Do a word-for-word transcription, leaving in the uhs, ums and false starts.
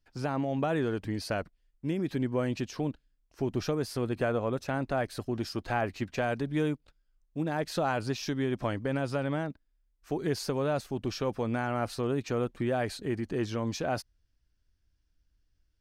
زمانبری داره تو این سبک. نمیتونی با اینکه چون فتوشاپ استفاده کرده حالا چند تا عکس خودش رو ترکیب کرده بیای اون عکس و ارزشش رو بیاری پایین. به نظر من استفاده از فتوشاپ و نرم افزارهایی که حالا توی عکس ادیت اجرا میشه از